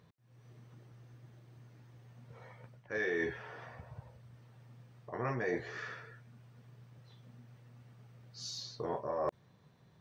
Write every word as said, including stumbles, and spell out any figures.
Hey, I'm gonna make so uh